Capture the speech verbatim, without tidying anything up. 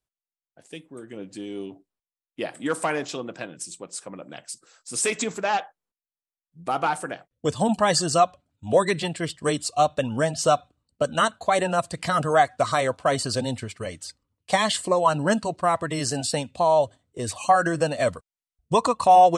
I think we're going to do, yeah, your financial independence is what's coming up next. So stay tuned for that. Bye-bye for now. With home prices up, mortgage interest rates up, and rents up, but not quite enough to counteract the higher prices and interest rates, cash flow on rental properties in Saint Paul is harder than ever. Book a call with